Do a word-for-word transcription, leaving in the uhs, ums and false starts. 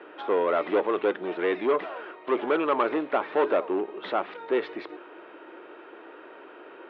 στο ραδιόφωνο του Ethnic Radio, προκειμένου να μας δίνει τα φώτα του σε αυτές τις